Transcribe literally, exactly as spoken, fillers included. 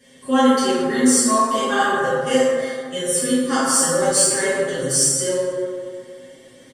Quality of green smoke came out of the pit in three puffs and went straight into the still